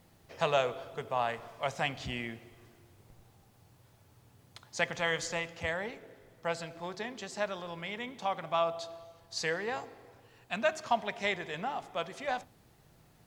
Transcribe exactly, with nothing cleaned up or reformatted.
hello, goodbye, or thank you. Secretary of State Kerry, President Putin just had a little meeting talking about Syria, and that's complicated enough, but if you have